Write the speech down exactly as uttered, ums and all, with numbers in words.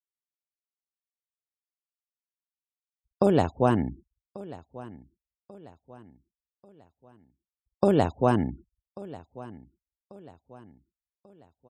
Hola Juan. Hola Juan. Hola Juan. Hola Juan. Hola Juan. Hola Juan. Hola Juan. Hola Juan.